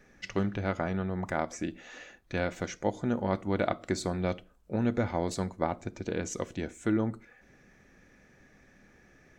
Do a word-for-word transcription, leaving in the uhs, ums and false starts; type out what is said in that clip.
strömte herein und umgab sie. Der versprochene Ort wurde abgesondert. Ohne Behausung wartete es auf die Erfüllung